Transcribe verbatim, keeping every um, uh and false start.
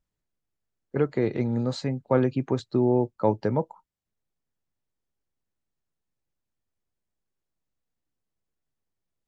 Creo que en no sé en cuál equipo estuvo Cautemoc.